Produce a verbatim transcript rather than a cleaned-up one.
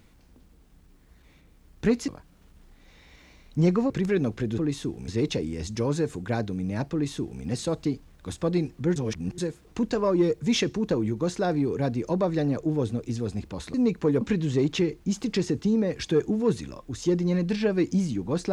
Predsjednik njegovog privrednog preduzeća u Mizeća i S. Joseph u gradu Minneapolisu u Minnesoti, gospodin Burgos Joseph putovao je više puta u Jugoslaviju radi obavljanja uvozno-izvoznih poslova. Predsjednik poljoprivrednog preduzeća ističe se time što je uvozilo u Sjedinjene Države iz Jugoslavije